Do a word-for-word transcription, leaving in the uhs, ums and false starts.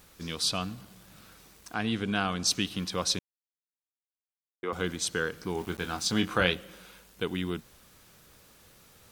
in your Son, and even now in speaking to us in your Holy Spirit, Lord, within us. And we pray that we would